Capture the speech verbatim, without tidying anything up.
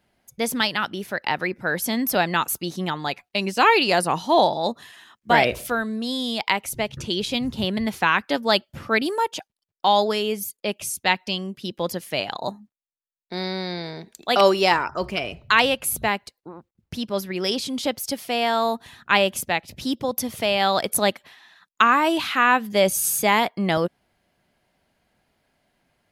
this might not be for every person. So I'm not speaking on like anxiety as a whole. But right. for me, expectation came in the fact of like pretty much always expecting people to fail. Mm. Like, oh, yeah. Okay. I expect people's relationships to fail. I expect people to fail. It's like I have this set note